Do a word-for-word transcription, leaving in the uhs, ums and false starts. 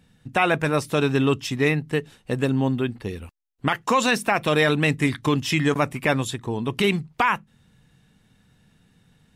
Tale per la storia dell'Occidente e del mondo intero. Ma cosa è stato realmente il Concilio Vaticano secondo? Che impatto